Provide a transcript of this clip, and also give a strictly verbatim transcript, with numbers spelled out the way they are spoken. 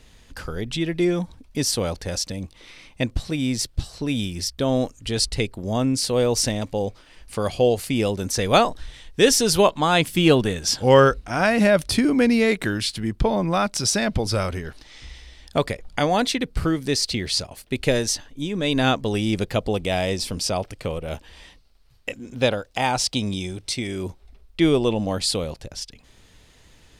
encourage you to do is soil testing. And please, please don't just take one soil sample for a whole field and say, well, this is what my field is. Or I have too many acres to be pulling lots of samples out here. Okay, I want you to prove this to yourself, because you may not believe a couple of guys from South Dakota that are asking you to do a little more soil testing.